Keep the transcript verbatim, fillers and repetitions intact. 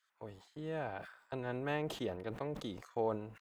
โอ้ยเหี้ยอันนั้นแม่งเขียนกันต้องกี่คน